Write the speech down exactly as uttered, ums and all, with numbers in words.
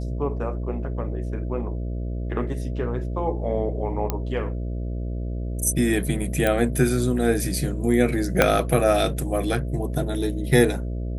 Es cuando te das cuenta cuando dices, bueno, creo que sí quiero esto o, o no lo quiero. Sí, definitivamente esa es una decisión muy arriesgada para tomarla como tan a la ligera.